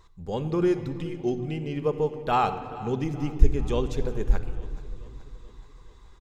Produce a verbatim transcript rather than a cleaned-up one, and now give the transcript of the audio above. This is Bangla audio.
বন্দরে দুটি অগ্নি নির্বাপক টাগ নদীর দিক থেকে জল ছেটাতে থাকে।